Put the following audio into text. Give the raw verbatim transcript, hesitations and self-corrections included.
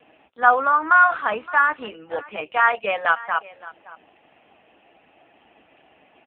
流浪貓喺沙田和斜街嘅垃圾。